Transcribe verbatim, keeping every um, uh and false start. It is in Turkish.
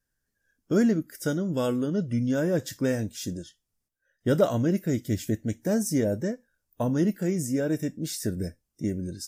Böyle bir kıtanın varlığını dünyaya açıklayan kişidir. Ya da Amerika'yı keşfetmekten ziyade Amerika'yı ziyaret etmiştir de diyebiliriz.